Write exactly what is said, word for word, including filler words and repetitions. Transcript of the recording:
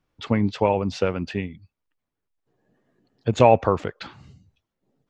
between twelve and seventeen. It's all perfect.